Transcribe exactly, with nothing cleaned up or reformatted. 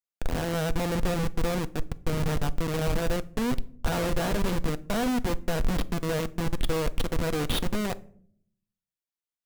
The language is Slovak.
momentálne veľmi podporujeme materiálne veci, ale zároveň to tam, kde sa inšpirujú tým, čo, čo sa riešime.